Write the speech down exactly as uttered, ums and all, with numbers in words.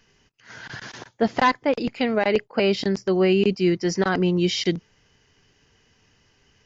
The fact that you can write equations the way you do does not mean you should